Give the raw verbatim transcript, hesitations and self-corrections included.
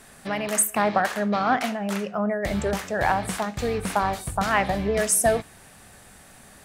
My name is Skye Barker Ma, and I'm the owner and director of Factory five five, and we are so